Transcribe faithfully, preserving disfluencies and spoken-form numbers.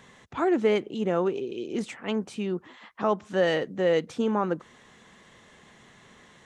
part of it, you know, is trying to help the the team on the